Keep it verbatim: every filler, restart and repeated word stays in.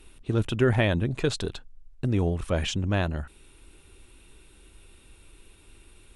He lifted her hand and kissed it in the old-fashioned manner.